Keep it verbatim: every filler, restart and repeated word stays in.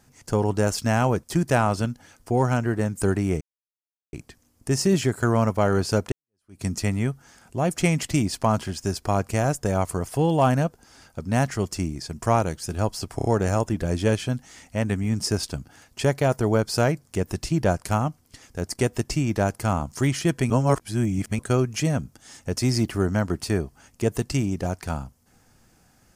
Total deaths now at two thousand four hundred thirty-eight. This is your coronavirus update. As we continue, Life Change Tea sponsors this podcast. They offer a full lineup of natural teas and products that help support a healthy digestion and immune system. Check out their website, get the tea dot com. That's get the tea dot com. Free shipping. Code Jim. That's easy to remember, too. get the tea dot com.